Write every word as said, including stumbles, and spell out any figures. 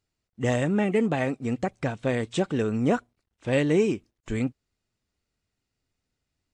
để mang đến bạn những tách cà phê chất lượng nhất. Phê ly, truyện